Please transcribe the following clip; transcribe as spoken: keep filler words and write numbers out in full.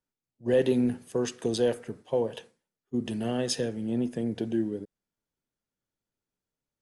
Redding first goes after Poet, who denies having anything to do with it.